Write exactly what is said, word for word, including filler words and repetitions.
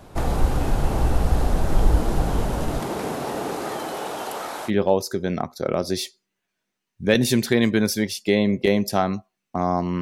Viel rausgewinnen aktuell. Also ich, wenn ich im Training bin, ist wirklich Game, Game Time. Ähm,